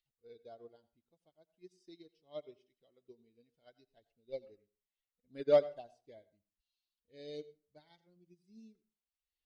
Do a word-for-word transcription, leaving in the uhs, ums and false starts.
در المپیکا فقط توی سه یا چهار رشته که حالا دو میدانی فقط یه تک مدال داریم مدال کسب کردیم. برنامه‌ریزی